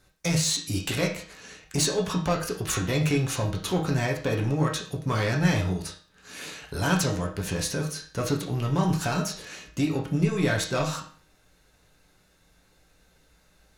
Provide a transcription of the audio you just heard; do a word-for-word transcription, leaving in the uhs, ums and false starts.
S Y is opgepakt op verdenking van betrokkenheid bij de moord op Marja Nijholt. Later wordt bevestigd dat het om de man gaat die op nieuwjaarsdag